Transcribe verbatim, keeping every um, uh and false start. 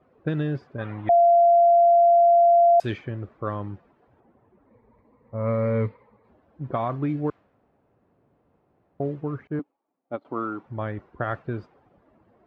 thinnest and transition from uh godly worship. That's where my practice